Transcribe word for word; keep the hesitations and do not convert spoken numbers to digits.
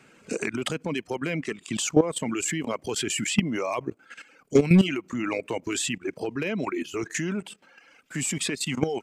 Le traitement des problèmes, quels qu'ils soient, semble suivre un processus immuable. On nie le plus longtemps possible les problèmes, on les occulte, puis successivement, au